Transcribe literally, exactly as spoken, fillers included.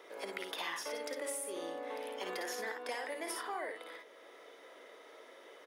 and be cast into the sea, and does not doubt in his heart,